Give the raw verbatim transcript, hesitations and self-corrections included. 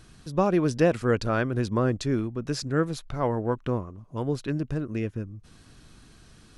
His body was dead for a time, and his mind too, but this nervous power worked on, almost independently of him.